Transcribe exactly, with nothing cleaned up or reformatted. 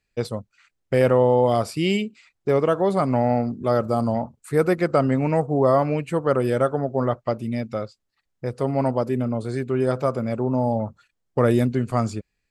eso. Pero así, de otra cosa, no, la verdad no. Fíjate que también uno jugaba mucho, pero ya era como con las patinetas, estos monopatines. No sé si tú llegaste a tener uno por ahí en tu infancia.